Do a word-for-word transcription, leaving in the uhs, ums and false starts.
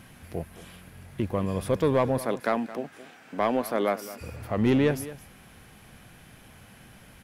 Y cuando nosotros vamos al campo, vamos a las familias